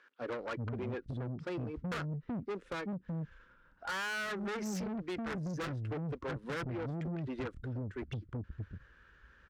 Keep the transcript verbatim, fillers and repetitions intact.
I don't like putting it so plainly, but in fact, uh, they seem to be possessed with the proverbial stupidity of country people.